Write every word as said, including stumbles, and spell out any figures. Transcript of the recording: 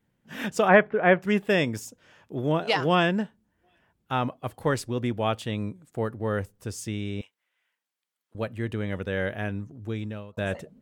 So I have th- I have three things. One, yeah. one um, of course, we'll be watching Fort Worth to see what you're doing over there. And we know that